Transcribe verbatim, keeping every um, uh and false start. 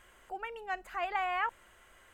กูไม่มีเงินใช้แล้ว